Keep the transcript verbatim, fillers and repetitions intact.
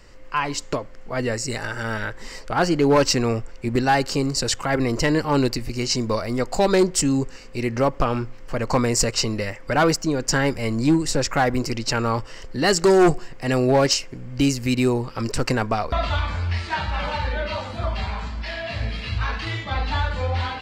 I stop. What you say? Uh-huh. So as you dey watch, you know, you'll be liking, subscribing, and turning on notification bell, and your comment too, you drop them for the comment section there. Without wasting your time and you subscribing to the channel, let's go and then watch this video I'm talking about.